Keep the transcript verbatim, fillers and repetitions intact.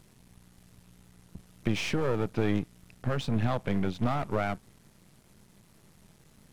be sure that the person helping does not wrap